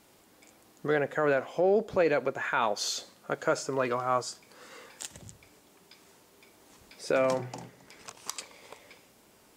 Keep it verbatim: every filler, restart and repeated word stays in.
We're going to cover that whole plate up with a house, a custom Lego house. So